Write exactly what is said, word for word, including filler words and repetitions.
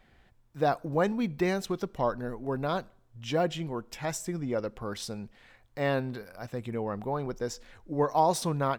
that when we dance with a partner, we're not judging or testing the other person. And I think you know where I'm going with this. We're also not